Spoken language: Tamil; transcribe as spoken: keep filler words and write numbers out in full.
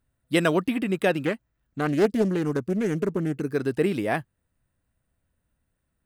என்ன ஒட்டிக்கிட்டு நிக்காதீங்க. நான் ஏடிஎம்ல என்னோட பின்ன என்டர் பண்ணிட்டு இருக்கறது தெரியலையா?